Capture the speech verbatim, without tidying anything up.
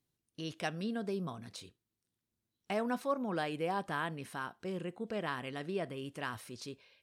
Il cammino dei monaci. È una formula ideata anni fa per recuperare la via dei traffici